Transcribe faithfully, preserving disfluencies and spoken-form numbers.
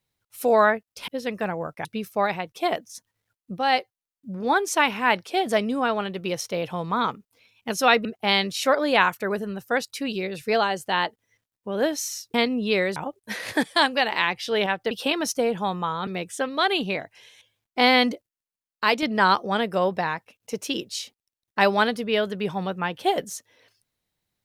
for isn't going to work out before I had kids. But once I had kids, I knew I wanted to be a stay-at-home mom. And so I, and shortly after, within the first two years, realized that, well, this ten years out, I'm going to actually have to become a stay-at-home mom, make some money here. And I did not want to go back to teach. I wanted to be able to be home with my kids.